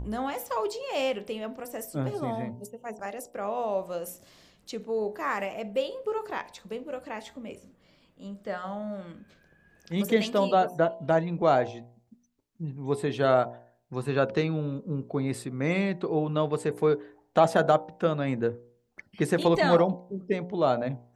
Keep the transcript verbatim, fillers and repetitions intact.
não é só o dinheiro, tem um processo super ah, sim, longo, sim. Você faz várias provas, tipo, cara, é bem burocrático, bem burocrático mesmo. Então... Em questão que... da, da, da linguagem, você já, você já tem um, um conhecimento ou não, você foi tá se adaptando ainda? Porque você então, falou que morou um tempo lá, né?